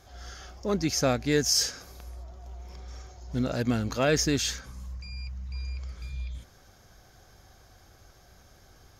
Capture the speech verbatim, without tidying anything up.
Und ich sage jetzt, wenn er einmal im Kreis ist,